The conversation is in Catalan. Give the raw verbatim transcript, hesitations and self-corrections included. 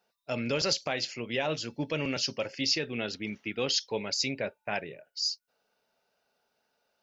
Ambdós espais fluvials ocupen una superfície d'unes vint-i-dos coma cinc hectàrees.